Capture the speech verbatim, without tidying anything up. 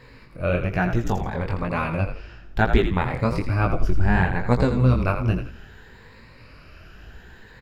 เออในการที่ส่งหมายไปธรรมดานะถ้าปิดหมายก็สิบห้าบวกสิบห้านะก็ต้องเริ่มนับหนึ่ง